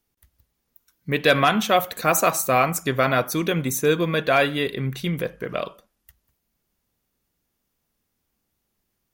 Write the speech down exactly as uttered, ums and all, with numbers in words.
Mit der Mannschaft Kasachstans gewann er zudem die Silbermedaille im Teamwettbewerb.